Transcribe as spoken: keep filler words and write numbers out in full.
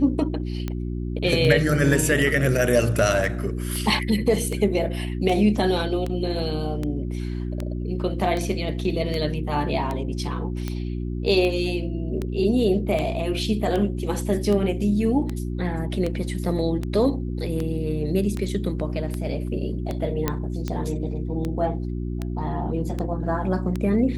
È E, meglio nelle serie che nella realtà, ecco. sì, è vero, mi aiutano a non ehm, incontrare i serial killer nella vita reale, diciamo. E, e niente, è uscita l'ultima stagione di You, eh, che mi è piaciuta molto e mi è dispiaciuto un po' che la serie fi- è terminata, sinceramente, perché comunque eh, ho iniziato a guardarla quanti anni